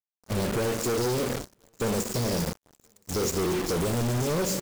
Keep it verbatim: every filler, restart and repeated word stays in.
en la cual quedé conectado desde Victoriano Muñoz